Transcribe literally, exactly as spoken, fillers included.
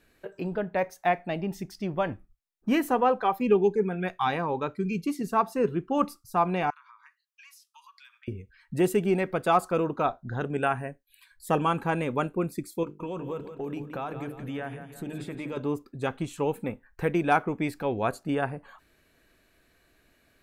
Income tax act nineteen sixty one. ये सवाल काफी लोगों के मन में आया होगा क्योंकि जिस हिसाब से रिपोर्ट्स सामने आ रहा है लिस्ट बहुत लंबी है। जैसे कि इन्हें पचास करोड़ का घर मिला है, सलमान खान ने one point six four crore worth Audi car gift दिया है, सुनील शेट्टी का दोस्त जैकी श्रॉफ ने तीस लाख रुपीस का वॉच दिया है।